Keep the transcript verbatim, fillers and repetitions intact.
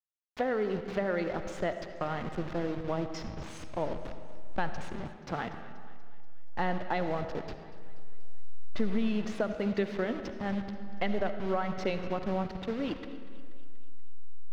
very, very upset by the very whiteness of fantasy at the time. And I wanted to read something different and ended up writing what I wanted to read.